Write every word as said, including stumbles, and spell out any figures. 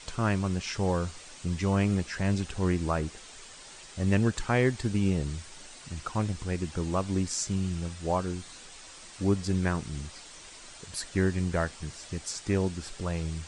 time on the shore, enjoying the transitory light, and then retired to the inn and contemplated the lovely scene of waters, woods, and mountains, obscured in darkness, yet still displaying